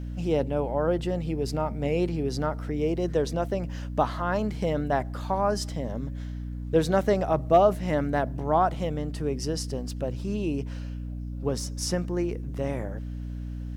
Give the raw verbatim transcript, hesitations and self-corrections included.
He had no origin. He was not made. He was not created. There's nothing behind him that caused him. There's nothing above him that brought him into existence, but he was simply there.